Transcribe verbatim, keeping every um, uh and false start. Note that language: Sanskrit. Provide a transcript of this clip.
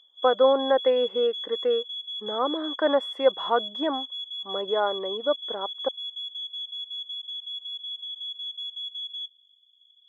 पदोन्नतेः कृते नामाङ्कनस्य भाग्यं मया नैव प्राप्तम्।